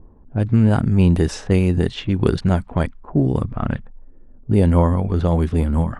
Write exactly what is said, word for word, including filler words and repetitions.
I do not mean to say that she was not quite cool about it. Leonora was always Leonora.